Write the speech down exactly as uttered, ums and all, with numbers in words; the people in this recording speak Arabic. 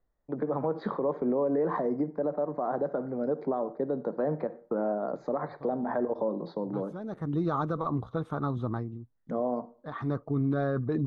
بتبقى ماتش خرافي، اللي هو اللي يلحق يجيب ثلاث اربع اهداف قبل ما نطلع وكده، انت فاهم. كانت آه، الصراحه كانت لمه حلوه خالص والله. بس انا كان ليا عاده بقى مختلفه انا وزمايلي. اه. احنا كنا